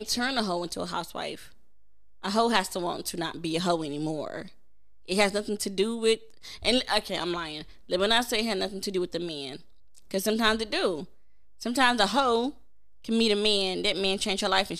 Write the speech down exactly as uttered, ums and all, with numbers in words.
turn a hoe into a housewife. A hoe has to want to not be a hoe anymore. It has nothing to do with, and okay, I'm lying. When I say it had nothing to do with the man, because sometimes it do. Sometimes a hoe can meet a man, that man change her life, and